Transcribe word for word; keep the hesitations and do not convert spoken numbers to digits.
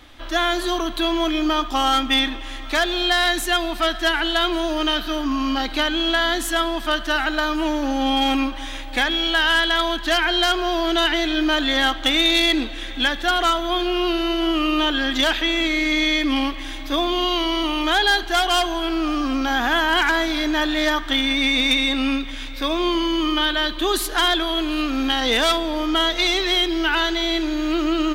زرتم المقابر كلا سوف تعلمون ثم كلا سوف تعلمون كلا لو تعلمون علم اليقين لترون الجحيم ثم لترونها عين اليقين ثم لتسألن يومئذ عن النعيم.